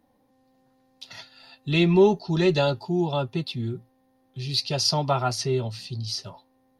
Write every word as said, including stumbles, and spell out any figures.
Les mots coulaient d'un cours impétueux, jusqu'à s'embarrasser en finissant.